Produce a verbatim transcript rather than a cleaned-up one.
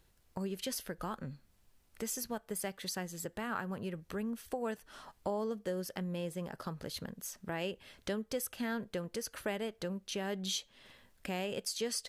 or you've just forgotten. This is what this exercise is about. I want you to bring forth all of those amazing accomplishments, right? Don't discount, don't discredit, don't judge, okay? It's just